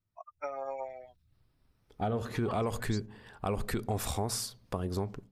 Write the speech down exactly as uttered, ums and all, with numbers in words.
Euh, Alors que, alors que, alors que en France, par exemple,